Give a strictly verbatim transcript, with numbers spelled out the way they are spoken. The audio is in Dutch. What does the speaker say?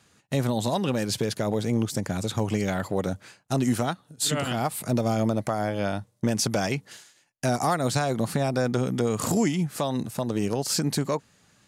Een van onze andere mede-Space Cowboys, Inge Loes ten Kaat, is hoogleraar geworden aan de U vA. Super gaaf. Ja. En daar waren we met een paar uh, mensen bij. Uh, Arno zei ook nog van ja, de, de, de groei van, van de wereld zit natuurlijk ook